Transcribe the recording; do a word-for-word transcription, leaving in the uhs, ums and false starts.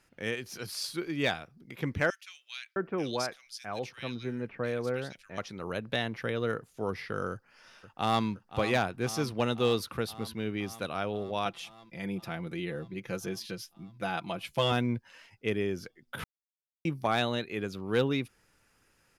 It's, it's yeah. Compared to what, compared to else what comes else trailer, comes in the trailer, and watching the Red Band trailer for sure. Um, but yeah, this um, is one of those Christmas um, movies um, that I will watch um, any time of the year because it's just that much fun. It is crazy violent. It is really